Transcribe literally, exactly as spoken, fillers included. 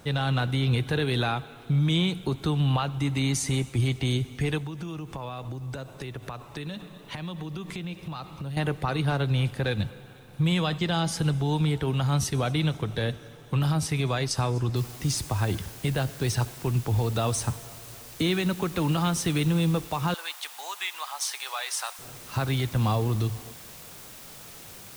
යනා නදියෙන් එතර වෙලා මේ උතුම් මධ්‍යදේශයේ පිහිටි පෙර බුදුවරු පවා බුද්ධත්වයට පත්වෙන හැම බුදු කෙනෙක්ම අත් නොහැර පරිහරණය කරන මේ වජිරාසන භූමියට උන්වහන්සේ වඩිනකොට උන්වහන්සේගේ වයස අවුරුදු තිස් පහයි. එදත් වෙසක් පුන් පොහෝ දවසක්. ඒ වෙනකොට උන්වහන්සේ වෙනුවෙන්ම පහළ වෙච්ච බෝධීන් වහන්සේගේ වයසත් හරියටම අවුරුදු